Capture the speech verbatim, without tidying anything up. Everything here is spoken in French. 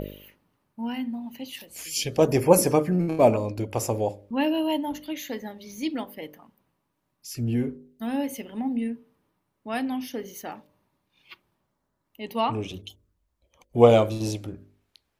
Ouais, non, en fait, je choisis Je sais pas, des fois, c'est pas plus mal hein, de pas savoir. ouais, ouais, ouais, non, je crois que je choisis invisible en fait, hein. C'est mieux, Ouais, ouais, c'est vraiment mieux. Ouais, non, je choisis ça. Et toi? logique. Ouais, invisible.